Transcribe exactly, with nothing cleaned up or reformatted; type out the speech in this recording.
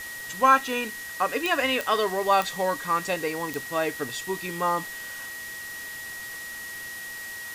for watching. Um, if you have any other Roblox horror content that you want me to play for the spooky month,